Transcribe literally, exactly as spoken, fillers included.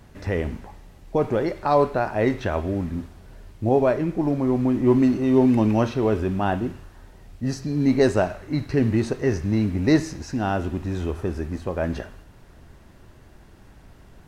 themba kodwa i-outer ayijabuli ngoba inkulumo yongqongqoshe wezemali isinikeza ithembiso eziningi lezi singazi ukuthi zizofezekiswa kanjani.